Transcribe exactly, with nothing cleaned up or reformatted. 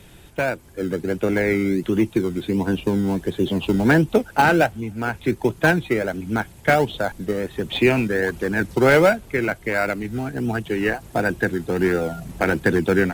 el decreto ley turístico que hicimos en su que se hizo en su momento, a las mismas circunstancias y a las mismas causas de excepción de tener pruebas que las que ahora mismo hemos hecho ya para el territorio para el territorio nacional.